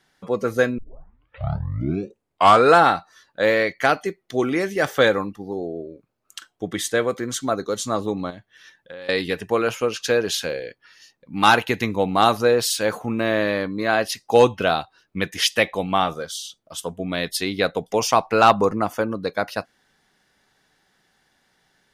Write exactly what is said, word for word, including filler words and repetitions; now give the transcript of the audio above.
Οπότε δεν... Αλλά ε, κάτι πολύ ενδιαφέρον που, που πιστεύω ότι είναι σημαντικό έτσι να δούμε, ε, γιατί πολλές φορές ξέρεις, ε, marketing ομάδες έχουν ε, μια έτσι κόντρα με τις tech ομάδες, ας το πούμε έτσι, για το πόσο απλά μπορεί να φαίνονται κάποια